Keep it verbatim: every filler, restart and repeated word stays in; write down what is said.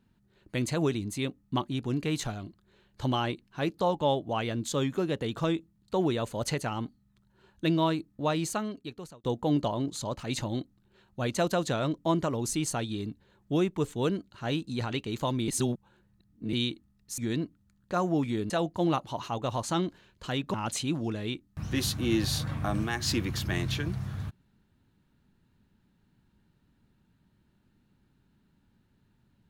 並且會連接墨爾本機場，同埋喺多個華人聚居嘅地區都會有火車站。另外，衛生亦都受到工黨所睇重。維州州長安德魯斯誓言會撥款喺以下呢幾方面：醫院、救護員、州公立學校嘅學生提供牙齒護理。This is a massive expansion.